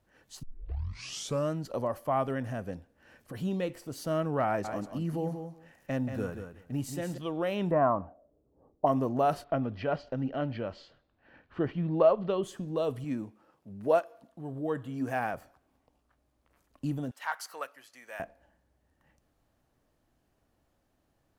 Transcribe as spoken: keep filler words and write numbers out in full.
Sons of our Father in heaven, for he makes the sun rise on evil and good, and he sends the rain down on the lust, on the just and the unjust. For if you love those who love you, what reward do you have? Even the tax collectors do that.